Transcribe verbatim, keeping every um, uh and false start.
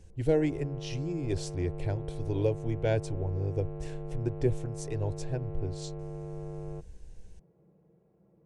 You very ingeniously account for the love we bear to one another from the difference in our tempers.